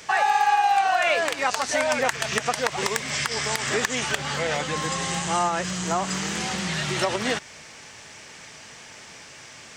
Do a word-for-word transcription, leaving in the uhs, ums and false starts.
Il a passé, il a, il a passé un peu. Vas-y. Ah ouais, non. Il va revenir.